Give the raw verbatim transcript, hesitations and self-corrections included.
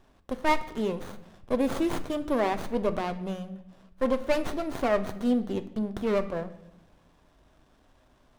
The fact is, the disease came to us with a bad name, for the French themselves deemed it incurable.